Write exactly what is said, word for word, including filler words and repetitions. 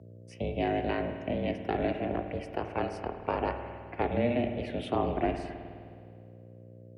Sigue adelante y establece una pista falsa para Khalil y sus hombres.